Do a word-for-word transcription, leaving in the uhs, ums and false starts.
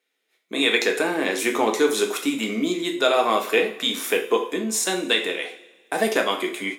Mais avec le temps, ce vieux compte-là vous a coûté des milliers de dollars en frais, puis vous ne faites pas une scène d'intérêt. Avec la banque Q,